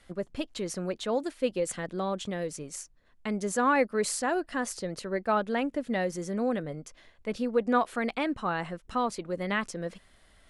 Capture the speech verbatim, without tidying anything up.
with pictures in which all the figures had large noses, and Desire grew so accustomed to regard length of nose as an ornament that he would not for an empire have parted with an atom of